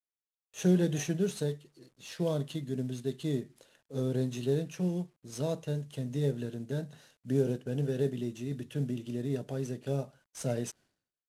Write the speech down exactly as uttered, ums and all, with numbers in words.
Şöyle düşünürsek şu anki günümüzdeki öğrencilerin çoğu zaten kendi evlerinden bir öğretmenin verebileceği bütün bilgileri yapay zeka sayesinde